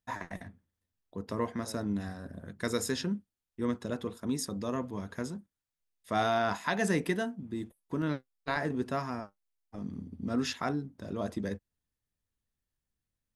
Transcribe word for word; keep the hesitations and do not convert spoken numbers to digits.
يعني كنت اروح مثلا آه، كذا سيشن يوم الثلاث والخميس اتدرب وهكذا. فحاجة زي كده بيكون العائد بتاعها ملوش حل دلوقتي بقت